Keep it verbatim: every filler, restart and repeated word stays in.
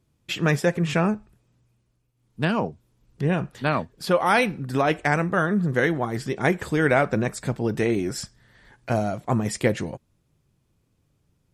my second shot? No. Yeah. No. So I, like Adam Burns, and very wisely, I cleared out the next couple of days uh, on my schedule.